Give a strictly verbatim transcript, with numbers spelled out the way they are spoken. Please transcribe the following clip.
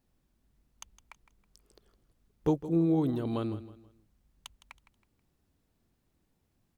Pukun wo nyaman.